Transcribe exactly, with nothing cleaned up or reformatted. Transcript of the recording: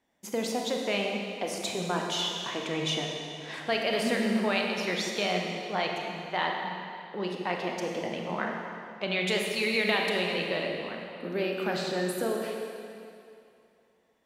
Is there such a thing as too much hydration? Like at a certain point, is your skin like that? We I can't take it anymore, and you're just you're you're not doing any good anymore. Great question. So